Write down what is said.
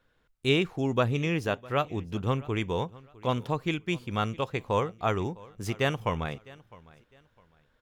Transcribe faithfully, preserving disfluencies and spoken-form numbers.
এই সুৰবাহিনীৰ যাত্ৰা উদ্বোধন কৰিব কণ্ঠশিল্পী সীমান্ত শেখৰ আৰু জিতেন শৰ্মাই।